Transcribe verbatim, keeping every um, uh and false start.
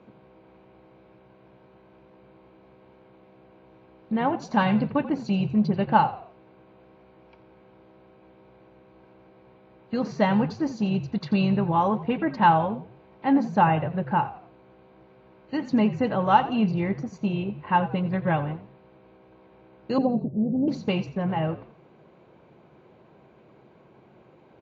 Now it's time to put the seeds into the cup. You'll sandwich the seeds between the wall of paper towel and the side of the cup. This makes it a lot easier to see how things are growing. You'll want to evenly space them out.